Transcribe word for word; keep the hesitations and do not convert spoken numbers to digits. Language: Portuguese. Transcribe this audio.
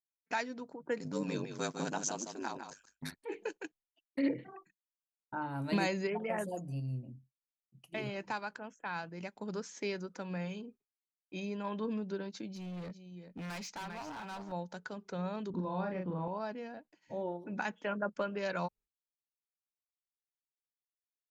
Metade do culto ele dormiu, foi acordar só no final. Ah, mas, mas ele tava cansadinho. É, tava cansado. Ele acordou cedo também e não dormiu durante o dia. Mas estava lá na volta cantando glória, glória, oh. batendo a pandeirol.